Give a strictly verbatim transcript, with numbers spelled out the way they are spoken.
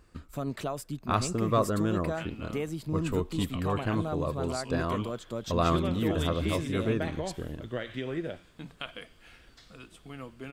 von Klaus Dietmar Ask them about their mineral treatment, which will keep your chemical levels down, allowing you to have a healthier bathing experience. A great deal either. No, it's, we're not